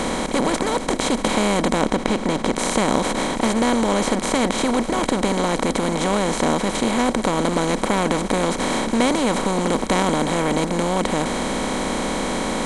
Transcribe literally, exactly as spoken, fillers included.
It was not that she cared about the picnic itself. As Nan Wallace had said, she would not have been likely to enjoy herself if she had gone among a crowd of girls, many of whom looked down on her and ignored her.